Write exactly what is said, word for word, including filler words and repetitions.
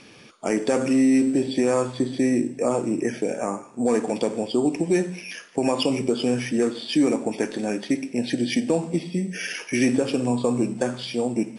A établi P C A, C C A et F R A. Bon, les contacts vont se retrouver. Formation du personnel filial sur la comptabilité analytique, et ainsi de suite. Donc ici, je détache un ensemble d'actions, de